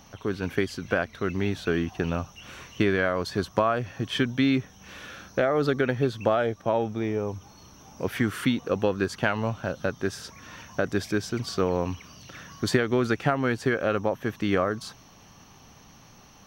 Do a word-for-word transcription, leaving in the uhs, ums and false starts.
backwards and face it back toward me so you can uh, hear the arrows hiss by. It should be, the arrows are gonna hiss by probably uh, a few feet above this camera at, at this at this distance. So um, we'll see how it goes. The camera is here at about fifty yards.